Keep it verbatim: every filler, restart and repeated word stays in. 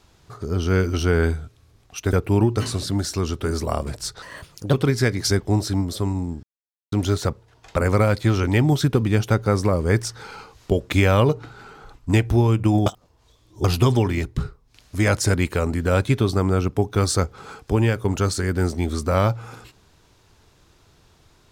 že, že štetúru, tak som si myslel, že to je zlá vec. Do tridsať sekúnd som, že sa prevrátil, že nemusí to byť až taká zlá vec, pokiaľ nepôjdu až do volieb viacerí kandidáti. To znamená, že pokiaľ sa po nejakom čase jeden z nich vzdá,